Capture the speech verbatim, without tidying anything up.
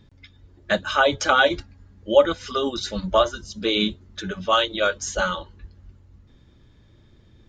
At high tide, water flows from Buzzards Bay to the Vineyard Sound.